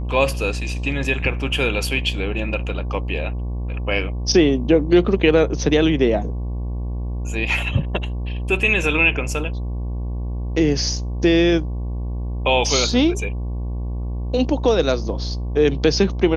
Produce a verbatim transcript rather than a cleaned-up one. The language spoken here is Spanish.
costas. Y si tienes ya el cartucho de la Switch, deberían darte la copia del juego. Sí, yo, yo creo que era, sería lo ideal. Sí. ¿Tú tienes alguna consola? Este... ¿O juegas sí, en P C? Un poco de las dos. Empecé primero